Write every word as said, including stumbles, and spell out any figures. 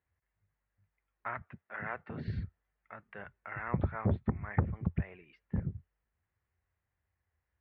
Add Ratos at the Roundhouse to my funk playlist.